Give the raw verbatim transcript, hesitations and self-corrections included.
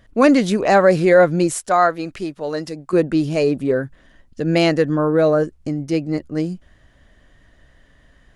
When did you ever hear of me starving people into good behavior?" demanded Marilla indignantly.